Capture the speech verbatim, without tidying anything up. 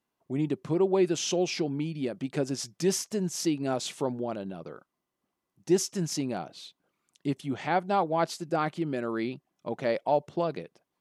We need to put away the social media because it's distancing us from one another. Distancing us. If you have not watched the documentary, okay, I'll plug it.